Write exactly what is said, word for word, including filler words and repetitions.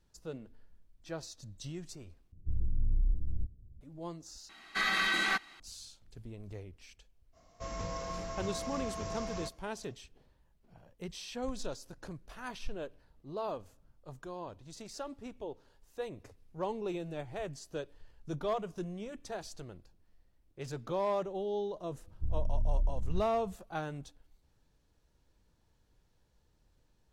than just duty. He wants to be engaged. And this morning, as we come to this passage, uh, it shows us the compassionate love of God. You see, some people think wrongly in their heads that the God of the New Testament is a God all of, of, of love and